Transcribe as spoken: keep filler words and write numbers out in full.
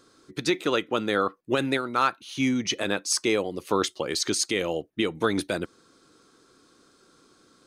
particularly when they're when they're not huge and at scale in the first place, because scale, you know, brings benefit.